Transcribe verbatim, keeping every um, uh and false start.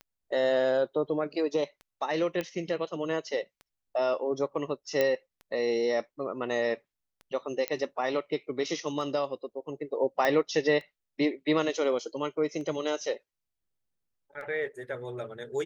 আহ, তো তোমার কি ওই যে পাইলটের সিনটার কথা মনে আছে? আহ, ও যখন হচ্ছে এই আহ, মানে যখন দেখে যে পাইলটকে একটু বেশি সম্মান দেওয়া হতো, তখন কিন্তু ও পাইলট সেজে বি- বিমানে চড়ে বসে। তোমার কি ওই সিনটা মনে আছে? আরে যেটা বললাম মানে ওই